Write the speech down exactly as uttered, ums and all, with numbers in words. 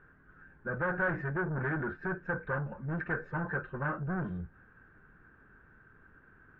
La bataille s'est déroulée le sept septembre mille quatre cent quatre-vingt-douze.